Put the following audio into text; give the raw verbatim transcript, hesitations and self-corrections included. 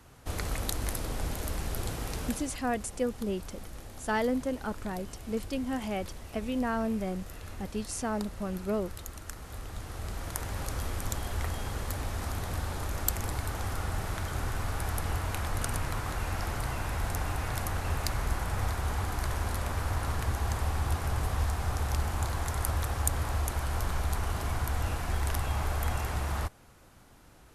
It is heard still-plated, silent and upright, lifting her head every now and then at each sound upon the road.